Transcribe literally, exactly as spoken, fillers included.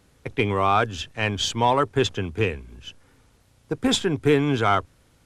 connecting rods and smaller piston pins. The piston pins are